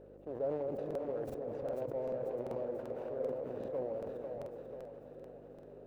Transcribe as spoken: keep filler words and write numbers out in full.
She then went to work and sat up all night with Mark for the storm.